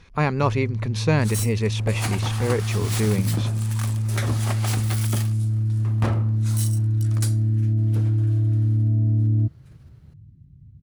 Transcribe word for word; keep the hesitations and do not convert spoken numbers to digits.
I am not even concerned in his especially spiritual doings.